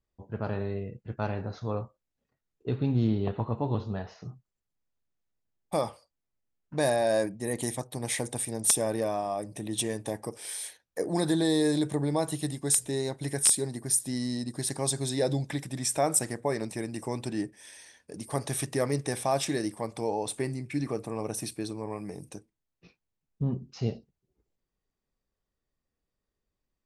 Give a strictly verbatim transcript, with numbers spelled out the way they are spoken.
preparare, preparare da solo. E quindi a poco a poco ho smesso. Ah, beh, direi che hai fatto una scelta finanziaria intelligente, ecco. Eh, Una delle, delle problematiche di queste applicazioni, di questi- di queste cose così ad un click di distanza è che poi non ti rendi conto di, di quanto effettivamente è facile, di quanto spendi in più di quanto non avresti speso normalmente. Mm, sì.